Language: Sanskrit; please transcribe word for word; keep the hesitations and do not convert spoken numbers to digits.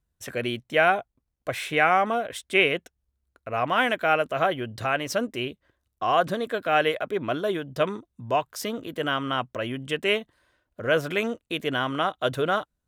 ऐतिहासिकरीत्या पश्यामश्चेत् रामायणकालतः युद्धानि सन्ति आधुनिककाले अपि मल्लयुद्धं बाक्सिङ्ग् इति नाम्ना प्रयुज्यते रेस्लिङ्ग् इति नाम्ना अधुना